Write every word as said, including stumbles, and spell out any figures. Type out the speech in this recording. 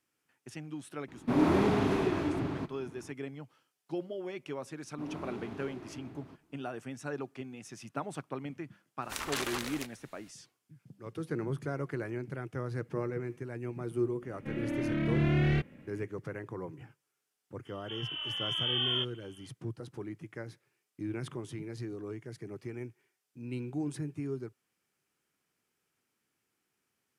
esa industria a la que usted en este momento desde ese gremio, ¿cómo ve que va a ser esa lucha para el veinte veinticinco en la defensa de lo que necesitamos actualmente para sobrevivir en este país? Nosotros tenemos claro que el año entrante va a ser probablemente el año más duro que va a tener este sector desde que opera en Colombia, porque va a, va a estar en medio de las disputas políticas y de unas consignas ideológicas que no tienen ningún sentido desde el